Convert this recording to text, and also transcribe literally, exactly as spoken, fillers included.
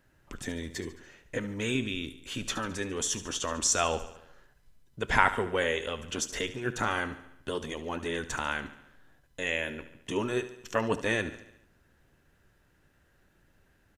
opportunity to, and maybe he turns into a superstar himself. The Packer way of just taking your time, building it one day at a time, and doing it from within.